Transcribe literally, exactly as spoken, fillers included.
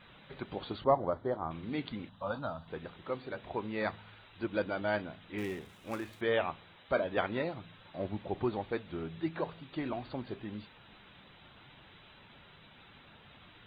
Pour ce soir, on va faire un making on, c'est-à-dire que comme c'est la première de Blablaman et on l'espère pas la dernière, on vous propose en fait de décortiquer l'ensemble de cette émission.